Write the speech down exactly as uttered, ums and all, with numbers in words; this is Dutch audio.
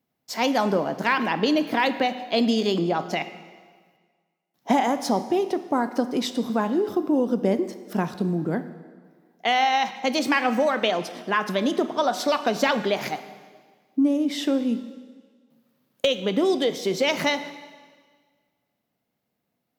Zij dan door het raam naar binnen kruipen en die ring jatten. Het Salpeterpark, dat is toch waar u geboren bent? Vraagt de moeder. Eh, uh, het is maar een voorbeeld. Laten we niet op alle slakken zout leggen. Nee, sorry. Ik bedoel dus te zeggen...